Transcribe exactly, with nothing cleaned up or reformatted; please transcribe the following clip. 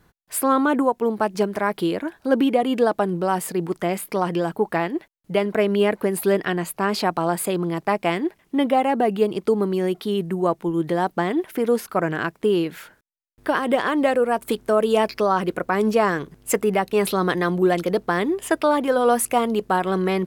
Selama dua puluh empat jam terakhir, lebih dari delapan belas ribu tes telah dilakukan, dan Premier Queensland Anastasia Palaszczuk mengatakan negara bagian itu memiliki dua puluh delapan virus corona aktif. Keadaan darurat Victoria telah diperpanjang, setidaknya selama enam bulan ke depan setelah diloloskan di Parlemen